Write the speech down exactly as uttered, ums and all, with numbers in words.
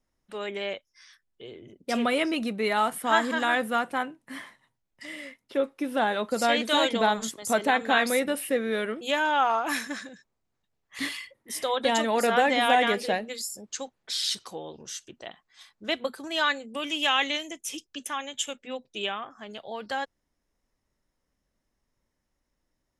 böyle e, Ya ke- Miami gibi ya, ha ha ha sahiller zaten çok güzel. O kadar şey de güzel öyle ki ben olmuş mesela paten kaymayı da Mersin. seviyorum. Ya işte orada Yani çok güzel orada güzel geçer. değerlendirebilirsin. Çok şık olmuş bir de. Ve bakımlı yani böyle yerlerinde tek bir tane çöp yoktu ya. Hani orada